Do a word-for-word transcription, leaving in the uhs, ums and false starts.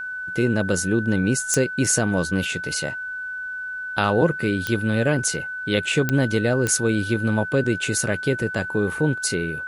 йти на безлюдне місце і самознищитися. А орки й гівноіранці, якщо б наділяли свої гівномопеди чи сракети такою функцією,